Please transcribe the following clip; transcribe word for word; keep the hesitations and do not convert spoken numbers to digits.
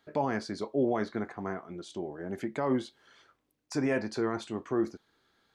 Biases are always going to come out in the story, and if it goes to the editor, has to approve the